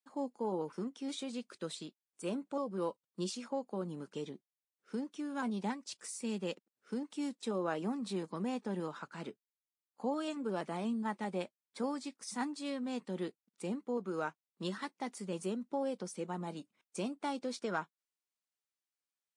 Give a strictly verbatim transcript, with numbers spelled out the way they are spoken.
方向を墳丘主軸とし、前方部を西方向に向ける。墳丘は二段築成で、墳丘長はよんじゅうごメートルを測る。後円部は楕円型で、長軸さんじゅうメートル、前方部は未発達で前方へと狭まり、全体としては、